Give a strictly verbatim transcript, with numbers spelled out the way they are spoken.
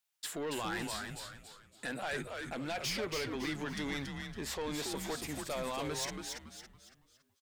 four lines. And I, I'm not sure, but I believe we're doing His Holiness the fourteenth Dalai Lama